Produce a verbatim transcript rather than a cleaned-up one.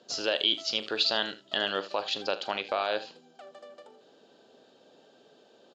This is at eighteen percent, and then reflections at twenty-five.